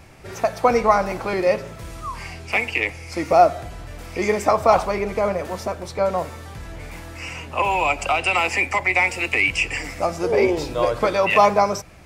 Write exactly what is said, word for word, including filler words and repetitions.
twenty grand included. Thank you. Superb. Who are you going to tell first? Where are you going to go in it? What's that? What's going on? Oh, I, I don't know. I think probably down to the beach. Down to the beach. Ooh, nice. Quick little yeah. burn down the